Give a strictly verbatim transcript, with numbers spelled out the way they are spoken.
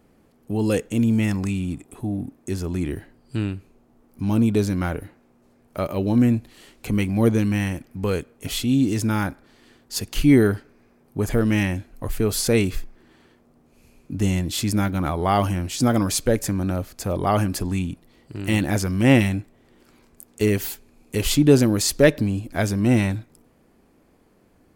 will let any man lead who is a leader. Mm. Money doesn't matter. A, a woman can make more than a man, but if she is not secure with her man or feels safe, then she's not going to allow him. She's not going to respect him enough to allow him to lead. Mm. And as a man, if if she doesn't respect me as a man,